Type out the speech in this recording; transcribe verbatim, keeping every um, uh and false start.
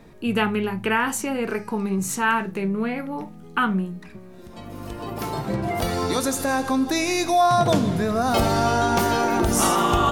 y dame la gracia de recomenzar de nuevo. Amén. Dios está contigo a donde vas.